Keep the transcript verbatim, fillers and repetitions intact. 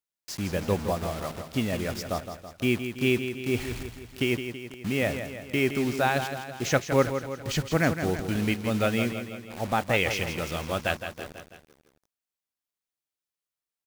szíve dobban arra, hogy kinyeri azt a két, két, két, két, milyen? Két úszást, és akkor, és akkor nem fogok tudni mit mondani, ha bár teljesen igazam van. Tehát